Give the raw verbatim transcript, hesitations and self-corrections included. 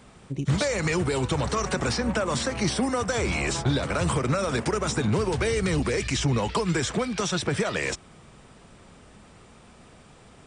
B M W Automotor te presenta los X uno Days, la gran jornada de pruebas del nuevo B M W X uno con descuentos especiales.